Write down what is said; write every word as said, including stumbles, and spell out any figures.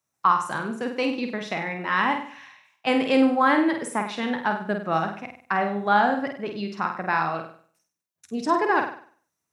Awesome. So thank you for sharing that. And in one section of the book, I love that you talk about, you talk about